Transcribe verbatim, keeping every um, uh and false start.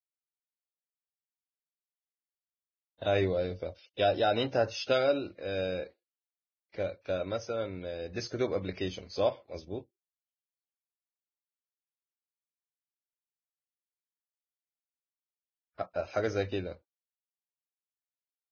ايوه ايوه فاهم. يع- يعني انت هتشتغل آه، ك كمثلا ديسكتوب ابلكيشن، صح؟ مظبوط. ح- حاجه زي كده.